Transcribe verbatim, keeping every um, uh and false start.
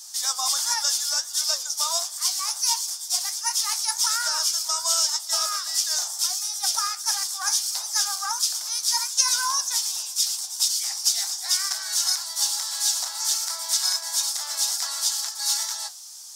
Yeah, mama, you like, you like, you like this, mama? I like it. Yeah, that's good. That's your part. Nothing, mama. You can't believe this. I mean, your part gonna roast. He's gonna roast. He's gonna get roasted me. Yeah, yeah, yeah.